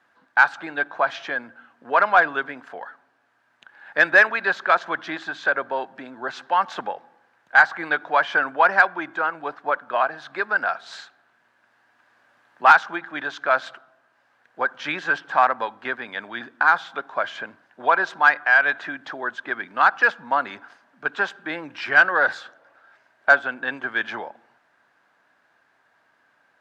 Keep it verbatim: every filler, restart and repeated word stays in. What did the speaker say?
asking the question, what am I living for? And then we discuss what Jesus said about being responsible, asking the question, what have we done with what God has given us? Last week we discussed what Jesus taught about giving, and we asked the question, what is my attitude towards giving? Not just money, but just being generous as an individual.